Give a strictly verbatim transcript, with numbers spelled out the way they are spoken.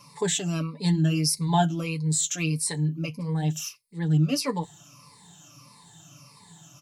pushing them in these mud-laden streets and making life really miserable.